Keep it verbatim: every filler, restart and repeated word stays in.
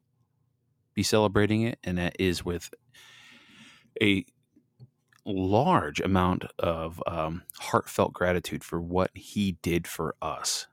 be celebrating it, and that is with a large amount of um, heartfelt gratitude for what he did for us.